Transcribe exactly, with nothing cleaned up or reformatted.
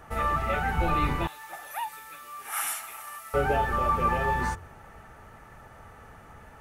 Everybody about the doubt about that. That was